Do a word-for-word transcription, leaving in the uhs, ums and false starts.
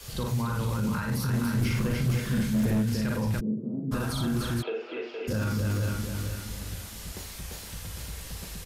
doch mal noch im Einzelnen sprechen, denn es gab auch dazu,